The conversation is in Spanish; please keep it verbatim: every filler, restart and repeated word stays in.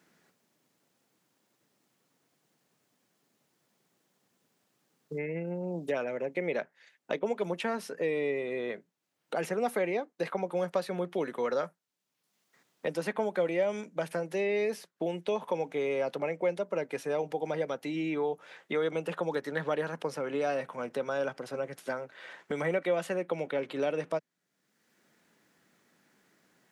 Mm, ya, la verdad que mira, hay como que muchas, eh, al ser una feria, es como que un espacio muy público, ¿verdad? Entonces como que habrían bastantes puntos como que a tomar en cuenta para que sea un poco más llamativo y obviamente es como que tienes varias responsabilidades con el tema de las personas que están, me imagino que va a ser como que alquilar de espacio.